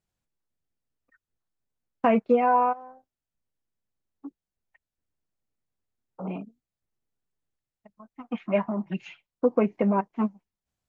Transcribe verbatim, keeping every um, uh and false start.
最近はね、暑いですね、本当に。どこ行っても暑いです。